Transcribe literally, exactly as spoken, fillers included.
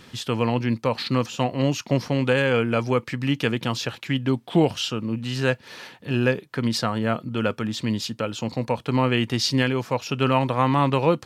Au volant d'une Porsche neuf cent onze confondait la voie publique avec un circuit de course, nous disait le commissariat de la police municipale. Son comportement avait été signalé aux forces de l'ordre à maintes reprises.